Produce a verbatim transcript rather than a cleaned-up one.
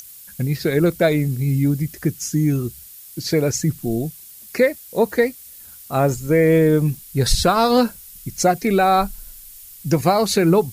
אני שואל אותה אם היא יהודית קציר של הסיפור. כן, אוקיי. אז uh, ישר הצעתי לה דבר שלא